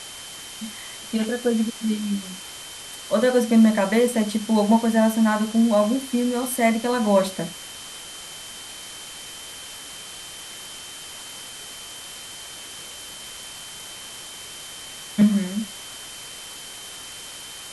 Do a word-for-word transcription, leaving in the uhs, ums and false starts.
E outra coisa que me, outra coisa que vem na minha cabeça é, tipo, alguma coisa relacionada com algum filme ou série que ela gosta. Uhum.